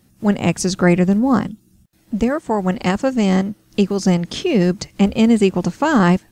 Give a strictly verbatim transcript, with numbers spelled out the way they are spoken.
when x is greater than one. Therefore, when f of n equals n cubed and n is equal to five,